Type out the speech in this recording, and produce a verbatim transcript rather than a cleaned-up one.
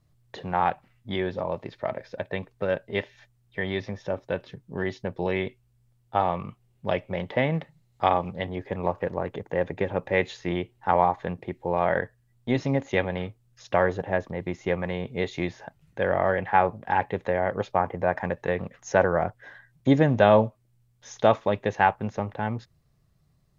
to not use all of these products. I think that if you're using stuff that's reasonably um, like maintained, um, and you can look at like if they have a GitHub page, see how often people are using it, see how many stars it has, maybe see how many issues there are and how active they are at responding to that kind of thing, et cetera. Even though stuff like this happens sometimes,